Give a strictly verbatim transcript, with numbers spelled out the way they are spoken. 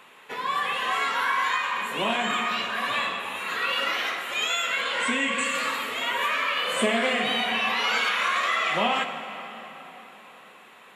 One, six, seven, one.